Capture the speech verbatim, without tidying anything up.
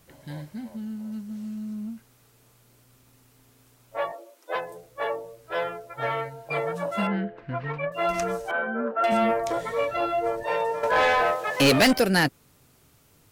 E bentornati